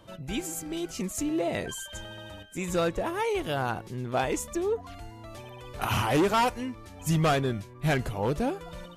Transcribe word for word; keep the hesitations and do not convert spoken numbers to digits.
Dieses Mädchen Celeste. Sie sollte heiraten, weißt du? Heiraten? Sie meinen Herrn Kauter?